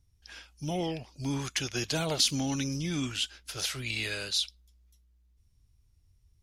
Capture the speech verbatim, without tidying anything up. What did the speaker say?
Mall moved to the "Dallas Morning News" for three years.